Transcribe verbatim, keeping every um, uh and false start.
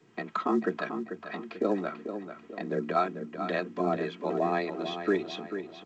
and conquered them and killed them, and their dead bodies will lie in the streets.